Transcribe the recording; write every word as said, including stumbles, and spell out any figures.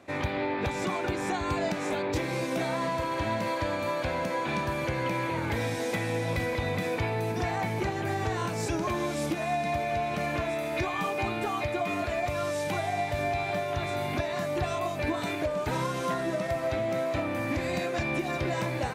la sonrisa de esa chica. Detiene a sus pies como un tonto después. Me trabo cuando hablo y me tiemblan las